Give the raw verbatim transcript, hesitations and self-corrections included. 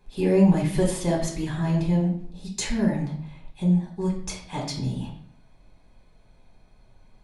Hearing my footsteps behind him, he turned and looked at me.